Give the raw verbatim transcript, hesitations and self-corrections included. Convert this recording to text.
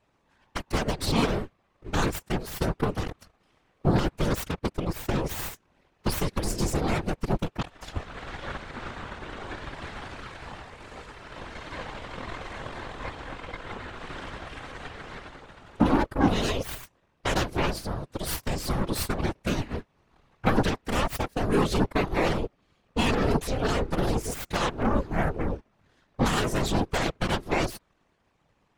Até o dia, basta o seu cuidado. Mateus capítulo seis, versículos dezenove a trinta e quatro. Não acolheis para vós outros tesouros sobre a terra, onde a traça a ferrugem corrói, e onde ladrões escavam o roubo, mas ajuntai para vós